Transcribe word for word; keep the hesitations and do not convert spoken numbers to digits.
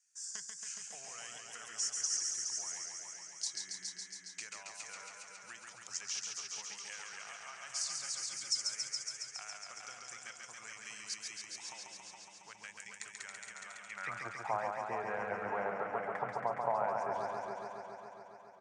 or a very specific way to get after recomposition of the body area. I assume that's what you would say, uh, but I don't think that probably leaves people whole when they think of going, you know, you know. Things are quiet here, there, and everywhere, but when it comes to my fires, there's